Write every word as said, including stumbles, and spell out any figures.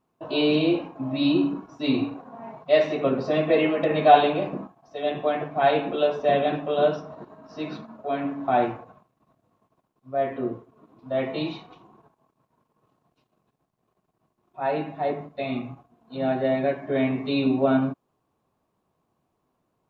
A B C, S equal to semi perimeter निकालेंगे, seven point five plus seven plus six point five by two, that is five five ten, ये आ जाएगा twenty one